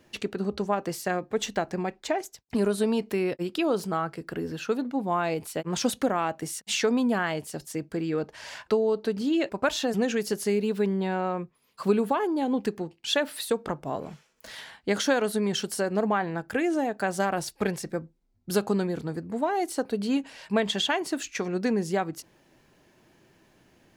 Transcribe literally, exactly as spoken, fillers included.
підготуватися, почитати матчасть і розуміти, які ознаки кризи, що відбувається, на що спиратися, що міняється в цей період, то тоді, по-перше, знижується цей рівень хвилювання, ну, типу, шеф, все пропало. Якщо я розумію, що це нормальна криза, яка зараз, в принципі, закономірно відбувається, тоді менше шансів, що в людини з'явиться